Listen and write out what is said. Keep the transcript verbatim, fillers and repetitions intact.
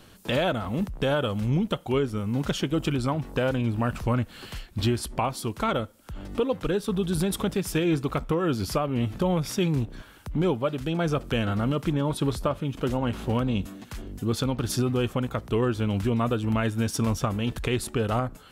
tera, um tera, muita coisa. Nunca cheguei a utilizar um tera em smartphone de espaço, cara, pelo preço do duzentos e cinquenta e seis, do quatorze, sabe? Então, assim, meu, vale bem mais a pena. Na minha opinião, se você tá a fim de pegar um iPhone e você não precisa do iPhone quatorze, não viu nada demais nesse lançamento, quer esperar